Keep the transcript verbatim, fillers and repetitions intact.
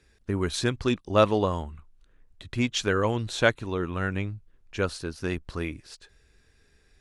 They were simply let alone, to teach their own secular learning just as they pleased.